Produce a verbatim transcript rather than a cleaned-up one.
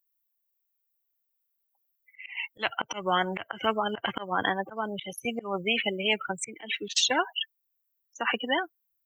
لأ طبعًا، لأ طبعًا، لأ طبعًا، أنا طبعًا مش هاسيب الوظيفة اللي هي بخمسين ألف في الشهر، صح كده؟